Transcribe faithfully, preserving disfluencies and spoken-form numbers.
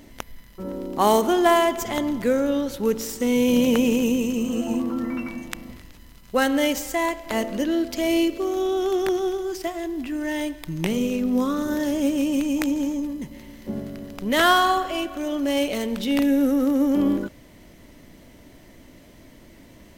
all the lads and girls would sing when they sat at little tables and drank May wine. Now April, May, and June